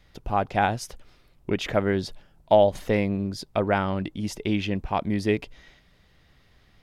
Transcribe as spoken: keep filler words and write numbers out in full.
the podcast, which covers all things around East Asian pop music.